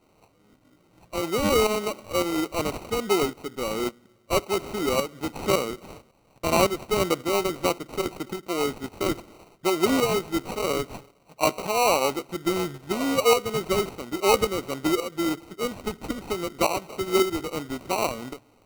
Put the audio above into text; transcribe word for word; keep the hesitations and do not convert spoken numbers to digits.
And we're on a, an assembly today, Ecclesia, the church, and I understand the building's not the church, the people is the church, but we as the church are called to be the organization, the organism, the, the institution that God created and designed